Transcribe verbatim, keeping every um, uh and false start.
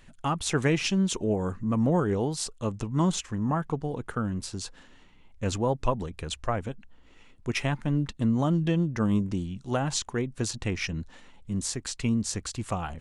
observations or memorials of the most remarkable occurrences, as well public as private, which happened in London during the last Great Visitation in sixteen sixty-five.